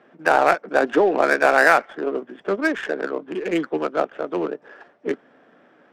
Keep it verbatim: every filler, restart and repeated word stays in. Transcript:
da, da giovane, da ragazzo, io l'ho visto crescere, l'ho visto, e il come calciatore, e